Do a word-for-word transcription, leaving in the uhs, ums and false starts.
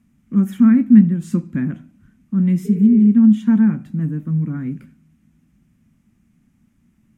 Roedd rhaid mynd i'r swper, ond nes i ddim hyd yn oed siarad, medde fy ngwraig.